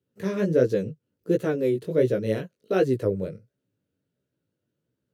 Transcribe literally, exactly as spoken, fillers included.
था हानजाजों गोथाङै थगायजानाया लाजिथावमोन।